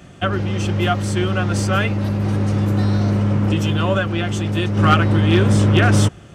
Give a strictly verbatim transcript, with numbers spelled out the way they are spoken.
That review should be up soon on the site. Did you know that we actually did product reviews? Yes.